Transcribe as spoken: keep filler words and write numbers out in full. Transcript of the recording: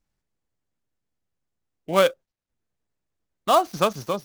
Ouais. Non, c'est ça, c'est ça.